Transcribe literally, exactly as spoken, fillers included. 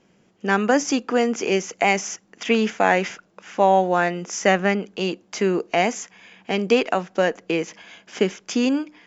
number sequence is S three five four one seven eight two S and date of birth is fifteen